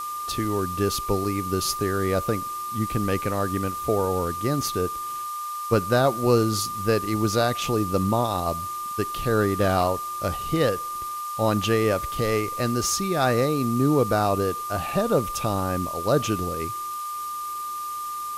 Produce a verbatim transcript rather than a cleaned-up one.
to or disbelieve this theory. I think you can make an argument for or against it, but that was that it was actually the mob that carried out a hit on J F K, and the C I A knew about it ahead of time, allegedly.